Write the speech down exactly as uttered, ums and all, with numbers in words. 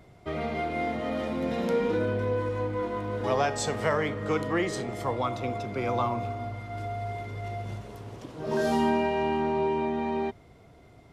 Well, that's a very good reason for wanting to be alone.